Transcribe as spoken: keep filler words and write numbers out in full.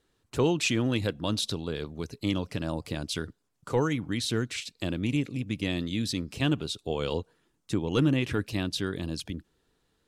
Told she only had months to live with anal canal cancer, Corey researched and immediately began using cannabis oil to eliminate her cancer and has been